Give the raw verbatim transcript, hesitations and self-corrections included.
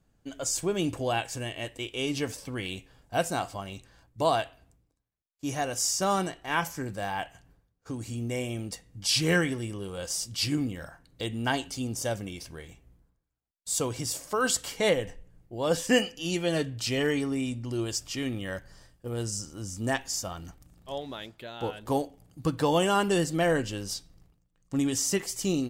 a swimming pool accident at the age of three. That's not funny. But he had a son after that who he named Jerry Lee Lewis Junior in nineteen seventy-three. So his first kid wasn't even a Jerry Lee Lewis Junior It was his next son. Oh my God. But, go, but going on to his marriages, when he was sixteen,